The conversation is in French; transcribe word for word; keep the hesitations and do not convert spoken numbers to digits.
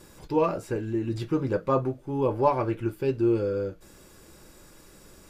Pour toi, ça, le, le diplôme, il n'a pas beaucoup à voir avec le fait de... Euh,